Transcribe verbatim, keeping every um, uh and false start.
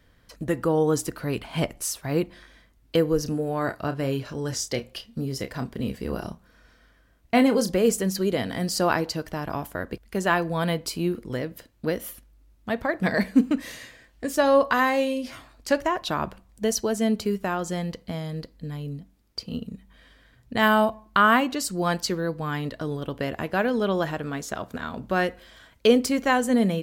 the goal is to create hits, right? It was more of a holistic music company, if you will. And it was based in Sweden. And so I took that offer because I wanted to live with my partner. And so I took that job. This was in two thousand nineteen. Now, I just want to rewind a little bit. I got a little ahead of myself now, but in two thousand eight,